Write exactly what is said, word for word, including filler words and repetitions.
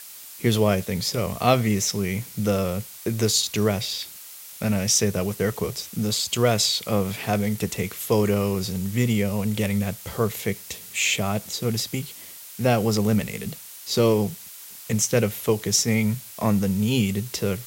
Here's why I think so. Obviously, the the stress, and I say that with air quotes, the stress of having to take photos and video and getting that perfect shot, so to speak, that was eliminated. So instead of focusing on the need to